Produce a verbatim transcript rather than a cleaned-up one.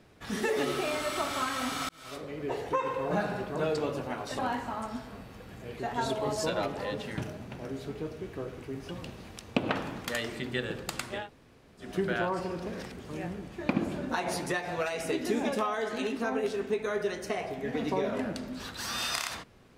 I don't need it. Guitar. No, go to the final song. Last song. Just set up edge here. How do you switch out the pick guard between songs? Yeah, you could get it. You could get it. Two guitars and a tech. Yeah. That's exactly what I say. Two guitars, any combination of pick guards and a tech, and you're good to go.